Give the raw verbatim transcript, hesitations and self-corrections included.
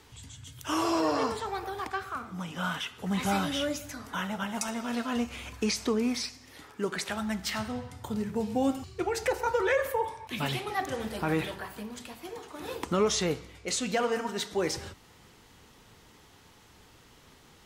No nos aguantado la caja. Oh my gosh, oh my gosh. Esto. Vale, vale, vale, vale, vale. Esto es lo que estaba enganchado con el bombón. ¡Hemos cazado el elfo! Pero vale. Yo tengo una pregunta. A ver. ¿Lo que hacemos? ¿Qué hacemos con él? No lo sé. Eso ya lo veremos después.